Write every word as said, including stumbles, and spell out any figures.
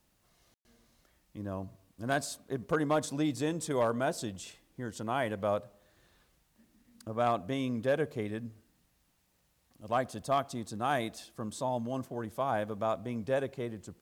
You know, and that's it pretty much leads into our message here tonight about, about being dedicated. I'd like to talk to you tonight from Psalm one forty-five about being dedicated to